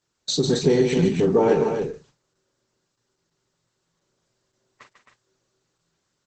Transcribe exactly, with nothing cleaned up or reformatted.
Classification provided.